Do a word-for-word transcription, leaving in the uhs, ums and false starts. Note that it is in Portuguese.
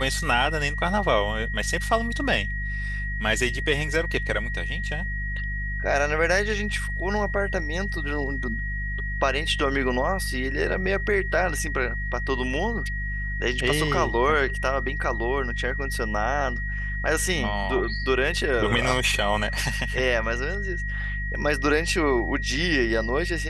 conheço nada nem no carnaval, mas sempre falo muito bem. Mas aí de perrengues era o quê? Porque era muita gente, é? Cara, na verdade a gente ficou num apartamento de um, do, do parente do amigo nosso e ele era meio apertado, assim, pra, pra todo mundo. Daí a gente passou Eita, calor, que tava bem calor, não tinha ar-condicionado. Mas assim, du- nossa. durante a, Dormindo a- no chão, né? É, mais ou menos isso. Mas durante o, o dia e a noite, assim,